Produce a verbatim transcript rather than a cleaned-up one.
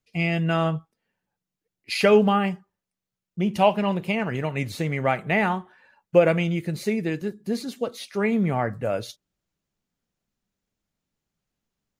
and uh, show my me talking on the camera. You don't need to see me right now, but I mean, you can see that th- this is what StreamYard does.